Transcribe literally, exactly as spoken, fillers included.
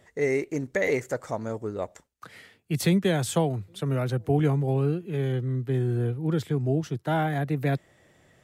øh, end bagefter komme og rydde op. I Tingbjerg Sogn, som jo altså er et boligområde øh, ved Utterslev Mose, der er det hvert